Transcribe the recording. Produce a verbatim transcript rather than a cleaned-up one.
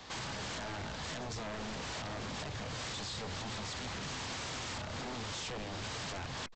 uh, Amazon um, Echo, which is your conference speaker, uh, really streaming that.